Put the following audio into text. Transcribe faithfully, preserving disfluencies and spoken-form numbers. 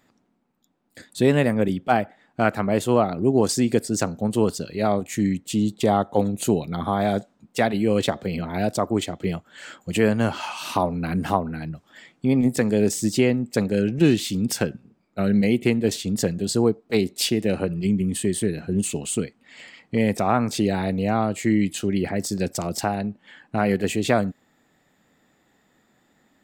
所以那两个礼拜啊、呃，坦白说啊，如果是一个职场工作者要去居家工作，然后还要家里又有小朋友，还要照顾小朋友，我觉得那好难好难哦。因为你整个的时间，整个日行程，呃，每一天的行程都是会被切得很零零碎碎的，很琐碎。因为早上起来你要去处理孩子的早餐，那有的学校